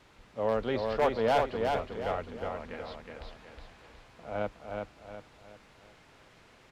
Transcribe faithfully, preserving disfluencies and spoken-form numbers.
or at least or shortly at after, after the Garden Dawn, I guess. I guess. Uh, uh, uh,